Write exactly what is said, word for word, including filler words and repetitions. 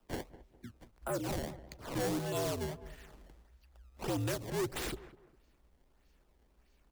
And so, um, so Netflix